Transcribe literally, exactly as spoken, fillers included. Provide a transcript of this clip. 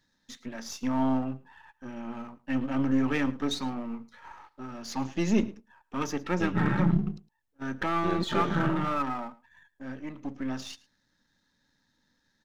musculation, euh, améliorer un peu son, euh, son physique. Donc, c'est très important. Euh, quand, quand on a euh, une population